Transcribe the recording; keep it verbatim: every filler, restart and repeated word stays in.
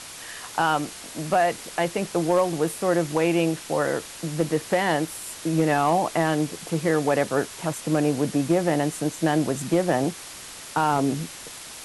Um, but I think the world was sort of waiting for the defense, you know, and to hear whatever testimony would be given. And since none was given, um,